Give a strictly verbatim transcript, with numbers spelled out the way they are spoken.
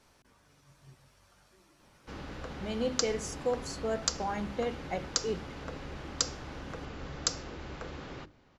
Many telescopes were pointed at it.